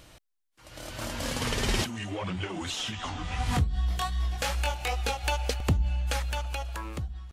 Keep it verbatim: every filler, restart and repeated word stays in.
Do you wanna know a secret?